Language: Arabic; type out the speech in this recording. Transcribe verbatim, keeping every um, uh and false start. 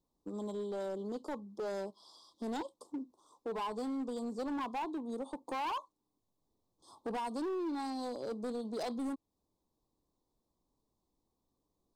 من الميك اب هناك، وبعدين بينزلوا مع بعض وبيروحوا القاعة، وبعدين بيقضوا يوم